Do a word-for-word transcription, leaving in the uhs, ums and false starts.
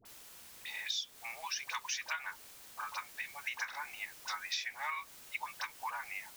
És música occitana, però també mediterrània, tradicional i contemporània.